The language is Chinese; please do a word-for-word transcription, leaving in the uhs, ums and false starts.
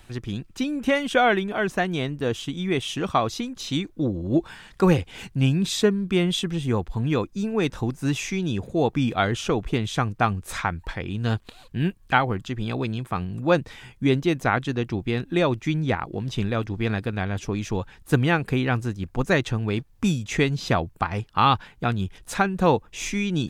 我是平，今天是二零二三年的十一月十号星期五。各位，您身边是不是有朋友因为投资虚拟货币而受骗上当惨赔呢？嗯，待会儿志平要为您访问远见杂志的主编廖君雅，我们请廖主编来跟大家说一说，怎么样可以让自己不再成为币圈小白啊？要你参透虚拟